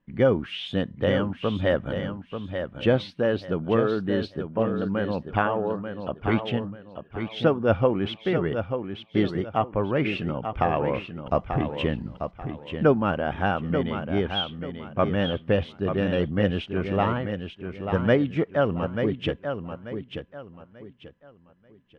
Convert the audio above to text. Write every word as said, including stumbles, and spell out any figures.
ghosts sent down from heaven, down from heaven, just as the Word is the fundamental power of preaching, so the Holy Spirit is the operational power of preaching. No matter how many gifts are manifested in a minister's life, the major element which